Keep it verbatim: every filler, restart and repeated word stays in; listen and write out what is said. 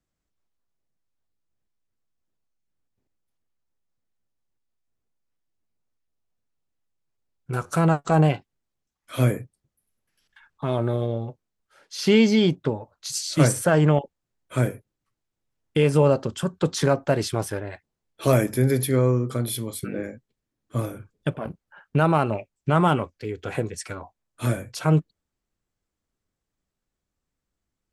なかなかね、はい。あの、シージー と実はい。際のはい。映像だとちょっと違ったりしますよね。はい。全然違う感じしますうん。よね。はやっぱ生の、生のって言うと変ですけど、い。はい。ちゃん